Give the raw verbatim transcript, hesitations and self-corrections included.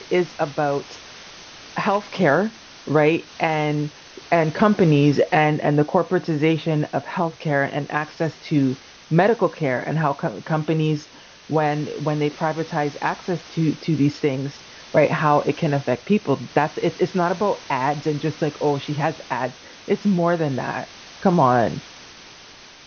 is about healthcare, right? And and companies and, and the corporatization of healthcare and access to medical care, and how co- companies, when when they privatize access to, to these things, right, how it can affect people. That's it, it's not about ads and just like, oh, she has ads. It's more than that. Come on.